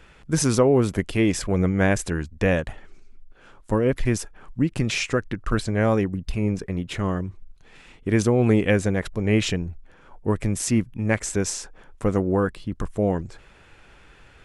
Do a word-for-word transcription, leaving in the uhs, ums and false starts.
This is always the case when the master is dead, for if his reconstructed personality retains any charm, it is only as an explanation or conceived nexus for the work he performed.